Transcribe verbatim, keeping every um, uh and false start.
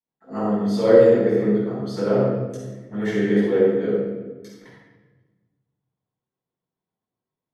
Um, so everything with him um, set up. I'll make sure he gets what he can do.